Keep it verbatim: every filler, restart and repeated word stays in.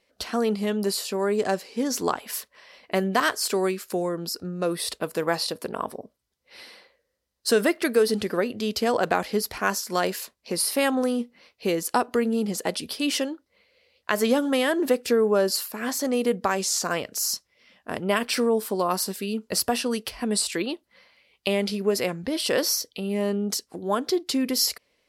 telling him the story of his life, and that story forms most of the rest of the novel. So Victor goes into great detail about his past life, his family, his upbringing, his education. As a young man, Victor was fascinated by science, uh, natural philosophy, especially chemistry, and he was ambitious and wanted to discover